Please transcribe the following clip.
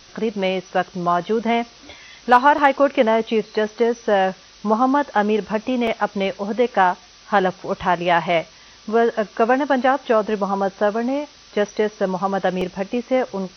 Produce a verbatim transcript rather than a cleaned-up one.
तकरीब में इस वक्त मौजूद हैं। लाहौर हाईकोर्ट के नए चीफ जस्टिस मोहम्मद अमीर भट्टी ने अपने ओहदे का हलफ उठा लिया है। गवर्नर पंजाब चौधरी मोहम्मद सरवर ने जस्टिस मोहम्मद अमीर भट्टी से उन